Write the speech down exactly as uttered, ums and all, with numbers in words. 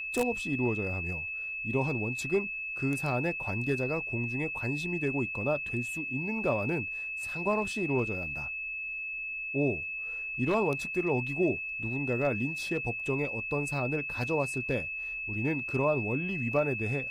특정없이 이루어져야 하며 이러한 원칙은 그 사안의 관계자가 공중에 관심이 되고 있거나 될 수 있는가와는 상관없이 이루어져야 한다. 오. 이러한 원칙들을 어기고 누군가가 린치의 법정에 어떤 사안을 가져왔을 때 우리는 그러한 원리 위반에 대해